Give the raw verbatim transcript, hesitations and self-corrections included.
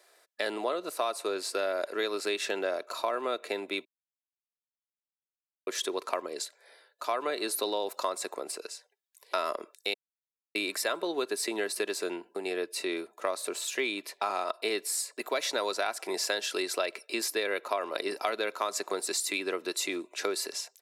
And one of the thoughts was the realization that karma can be approached to what karma is. Karma is the law of consequences. Um, and the example with the senior citizen who needed to cross the street, uh, it's the question I was asking essentially is like, is there a karma? Is, are there consequences to either of the two choices?